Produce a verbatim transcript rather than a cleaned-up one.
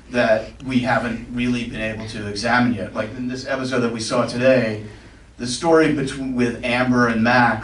that we haven't really been able to examine yet. Like in this episode that we saw today, the story between with Amber and Mac